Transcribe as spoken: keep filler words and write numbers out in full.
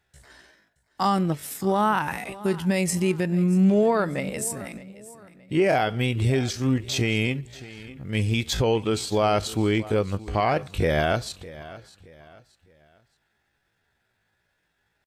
on the fly, which makes it even more amazing. Yeah, I mean, his routine, I mean, he told us last week on the podcast